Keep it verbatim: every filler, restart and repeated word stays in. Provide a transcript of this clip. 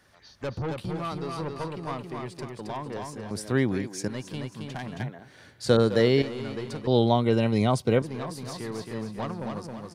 The Pokemon, those little Pokemon figures took the longest. It was three weeks, and they came from China. So they, you know, they took a little longer than everything else, but everything else was here within one of them was